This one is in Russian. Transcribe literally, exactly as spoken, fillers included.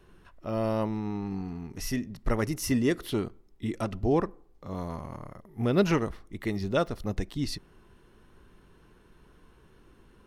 эм, сел- проводить селекцию и отбор э, менеджеров и кандидатов на такие